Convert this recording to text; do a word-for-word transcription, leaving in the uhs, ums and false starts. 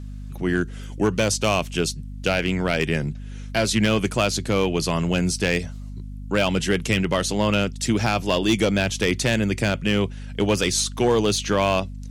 We're, we're best off just diving right in. As you know, the Clásico was on Wednesday. Real Madrid came to Barcelona to have La Liga match day ten in the Camp Nou. It was a scoreless draw.